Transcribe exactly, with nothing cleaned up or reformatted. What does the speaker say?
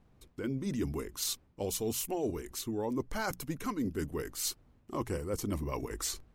then medium wigs, also small wigs who are on the path to becoming big wigs. Okay, that's enough about wigs.